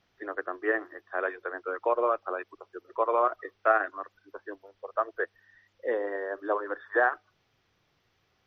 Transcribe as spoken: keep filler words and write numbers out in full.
sino que también está el Ayuntamiento de Córdoba, está la Diputación de Córdoba, está en una representación muy importante eh, la universidad,